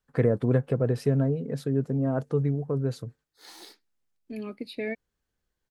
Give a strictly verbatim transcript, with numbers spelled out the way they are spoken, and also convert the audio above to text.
criaturas que aparecían ahí, eso yo tenía hartos dibujos de eso. No, qué chévere.